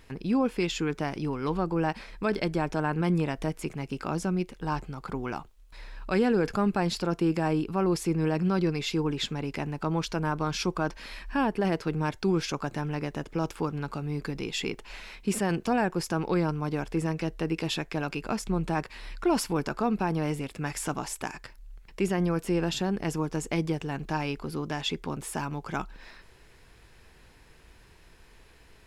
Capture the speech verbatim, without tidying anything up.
Jól fésült-e, jól lovagol-e, vagy egyáltalán mennyire tetszik nekik az, amit látnak róla. A jelölt kampánystratégái valószínűleg nagyon is jól ismerik ennek a mostanában sokat, hát lehet, hogy már túl sokat emlegetett platformnak a működését. Hiszen találkoztam olyan magyar tizenkettedikesekkel, akik azt mondták, klassz volt a kampánya, ezért megszavazták. tizennyolc évesen ez volt az egyetlen tájékozódási pont számukra.